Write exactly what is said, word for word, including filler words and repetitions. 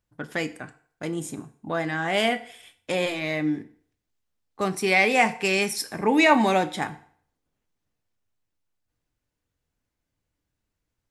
Perfecto, buenísimo. Bueno, a ver, em, ¿considerarías que es rubia o morocha?